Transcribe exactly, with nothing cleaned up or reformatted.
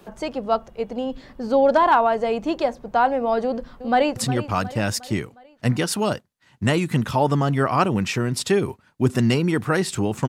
हादसे के वक्त इतनी जोरदार आवाज आई थी कि अस्पताल में मौजूद मरीज It's in your podcast queue. And guess what? Now you can call them on your auto insurance too with the Name Your Price tool from